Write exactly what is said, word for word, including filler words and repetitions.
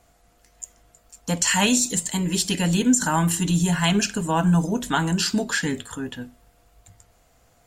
Der Teich ist ein wichtiger Lebensraum für die hier heimisch gewordene Rotwangen-Schmuckschildkröte.